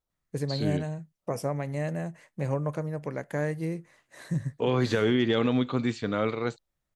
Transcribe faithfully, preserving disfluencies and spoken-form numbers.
Desde Sí. mañana, pasado mañana, mejor no camino por la calle. Uy, ya viviría uno muy condicionado el resto.